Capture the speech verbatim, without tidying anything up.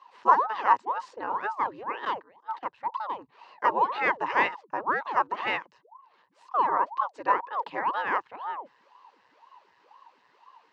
Flung the hat in the snow as though he were angry and kept repeating, I won't have the hat, I won't have the hat. Smirrov picked it up and carried it after him.